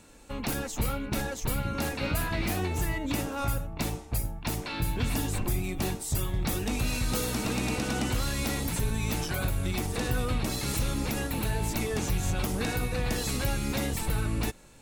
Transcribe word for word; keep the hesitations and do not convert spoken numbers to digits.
Bash, run, bash, run like lions in your heart. There's this wave that's unbelievably annoying till you drop deep down. Something that scares you somehow. There's nothing stopping.